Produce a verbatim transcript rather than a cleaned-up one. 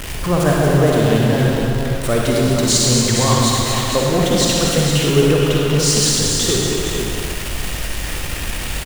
Brother already I know, for I didn't disdain to ask, but what is to prevent your adopting a sister too?